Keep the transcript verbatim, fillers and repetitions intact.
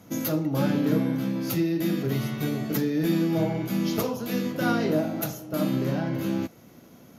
Самолет серебристым крылом, что взлетая оставляет